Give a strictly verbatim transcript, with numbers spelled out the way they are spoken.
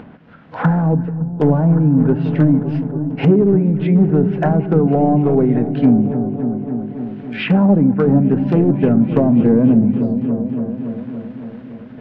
Crowds lining the streets, hailing Jesus as their long-awaited king, shouting for him to save them from their enemies.